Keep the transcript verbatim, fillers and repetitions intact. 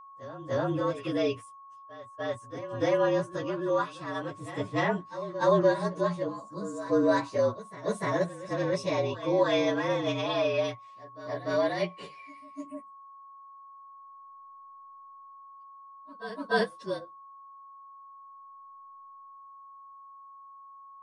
تمام تمام دوت كده يكسب. بس دايما يا اسطى جيب له وحش علامات استفهام اول ما يحط وحش. بص خد وحش اهو، بص علامات استفهام يا باشا، يعني قوه يا ما لا نهايه. ابقى وراك اصلا.